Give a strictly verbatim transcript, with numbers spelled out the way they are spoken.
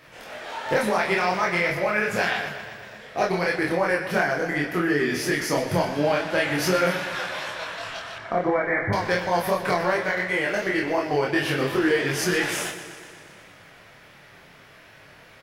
That's why I get all my gas one at a time. I'll go in that bitch one at a time. Let me get three eighty-six on pump one. Thank you, sir. I'll go out there and pump that motherfucker, come right back again. Let me get one more additional three eighty-six.